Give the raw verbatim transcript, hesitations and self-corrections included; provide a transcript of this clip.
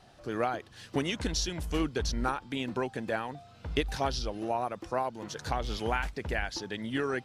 Right. When you consume food that's not being broken down, it causes a lot of problems. It causes lactic acid and uric